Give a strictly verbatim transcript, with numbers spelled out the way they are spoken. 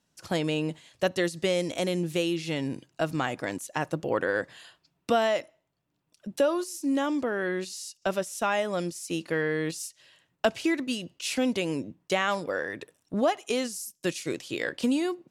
claiming that there's been an invasion of migrants at the border. But those numbers of asylum seekers appear to be trending downward. What is the truth here? Can you